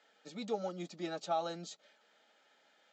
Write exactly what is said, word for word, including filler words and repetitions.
Because we don't want you to be in a challenge